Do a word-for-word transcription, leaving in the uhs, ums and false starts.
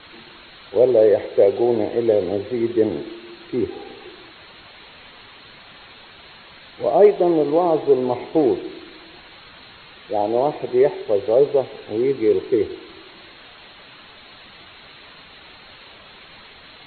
ولا يحتاجون إلى مزيد فيه. وأيضا الوعظ المحفوظ، يعني واحد يحفظ عظة ويجي يلقيها.